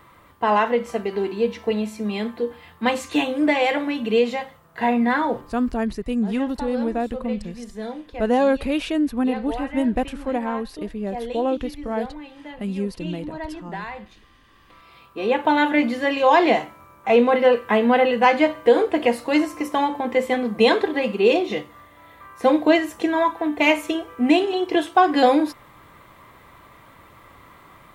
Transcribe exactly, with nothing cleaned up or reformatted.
palavra de sabedoria, de conhecimento, mas que ainda era uma igreja carnal. Sometimes the thing yielded to him without a contest, but there were occasions when it would have been better for the house if he had swallowed his pride and used a made-up tongue. E aí a palavra diz ali, olha, a, imoral, a imoralidade é tanta que as coisas que estão acontecendo dentro da igreja são coisas que não acontecem nem entre os pagãos.